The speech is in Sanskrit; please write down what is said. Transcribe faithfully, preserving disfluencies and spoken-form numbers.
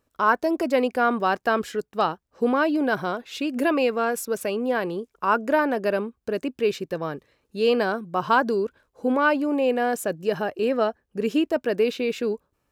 आतङ्कजनिकां वार्तां श्रुत्वा हुमायुनः शीघ्रमेव स्वसैन्यानि आग्रा नगरं प्रतिप्रेषितवान्, येन बहादुर् हुमायूनेन सद्यः एव गृहीतप्रदेशेषु